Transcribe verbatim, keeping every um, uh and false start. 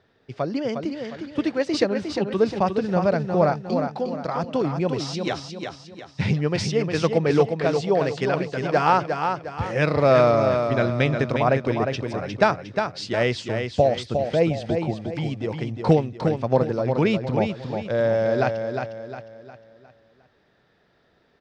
i fallimenti, I fallimenti tutti questi siano il frutto del fatto di non aver ancora incontrato il mio Messia. Il mio Messia è inteso come l'occasione che la vita mi dà per uh, finalmente trovare quell'eccezionalità, sia esso un post di Facebook, un video che incontra in favore dell'algoritmo, eh, la, la, la,